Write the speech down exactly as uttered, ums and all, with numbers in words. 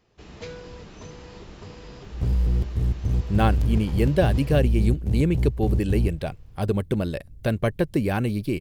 நான் இனி எந்த அதிகாரியையும் நியமிக்கப் போவதில்லை என்றான். அது மட்டுமல்ல, தன் பட்டத்து யானையையே